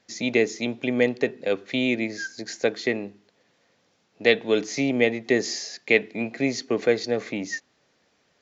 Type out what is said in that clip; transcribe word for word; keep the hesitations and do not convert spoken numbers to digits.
it has implemented a fee restriction that will see mediators get increased professional fees